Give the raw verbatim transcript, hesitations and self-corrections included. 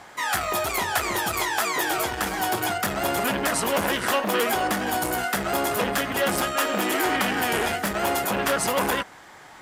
بالبس روحي خمري خلفك يا سمري بالبس روحي